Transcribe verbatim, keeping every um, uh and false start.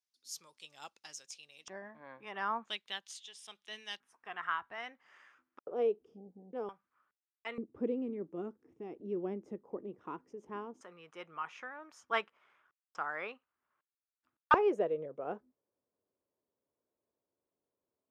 smoking up as a teenager, mm. you know? Like, that's just something that's gonna happen. But, like, mm-hmm. you know, and putting in your book that you went to Courtney Cox's house and you did mushrooms, like, sorry. Why is that in your book?